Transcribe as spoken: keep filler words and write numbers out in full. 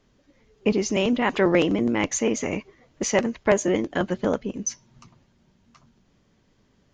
It is named after Ramon Magsaysay, the seventh President of the Philippines.